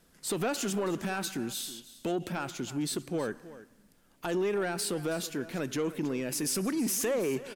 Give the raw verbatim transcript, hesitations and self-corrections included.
Sylvester's one of the pastors, bold pastors we support. I later asked Sylvester, kind of jokingly, I say, so what do you say